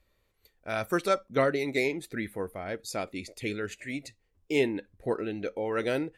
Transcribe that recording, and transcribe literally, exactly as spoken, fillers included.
Uh, first up, Guardian Games, three forty-five Southeast Taylor Street in Portland, Oregon.